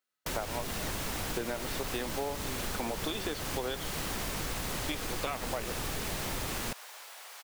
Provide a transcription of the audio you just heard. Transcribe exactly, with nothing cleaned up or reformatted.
tener nuestro tiempo y, como tú dices, poder disfrutar, vaya.